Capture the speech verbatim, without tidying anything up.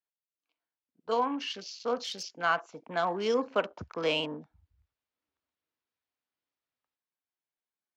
Дом шестьсот шестнадцать на Уилфорд Клейн.